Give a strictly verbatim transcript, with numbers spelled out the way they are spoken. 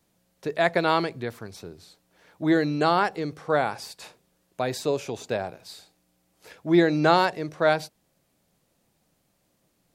to economic differences. We are not impressed by social status. We are not impressed